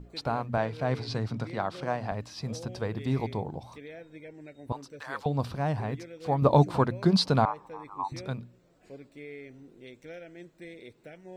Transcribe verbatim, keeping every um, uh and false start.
staan bij vijfenzeventig jaar vrijheid sinds de Tweede Wereldoorlog. Want de herwonnen vrijheid vormde ook voor de kunstenaar een